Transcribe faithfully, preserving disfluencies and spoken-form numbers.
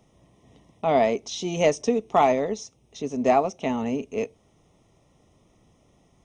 All right, she has two priors. She's in Dallas County. It